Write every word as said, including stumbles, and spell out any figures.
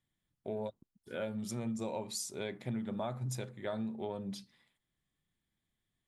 und ähm, sind dann so aufs äh, Kendrick Lamar Konzert gegangen und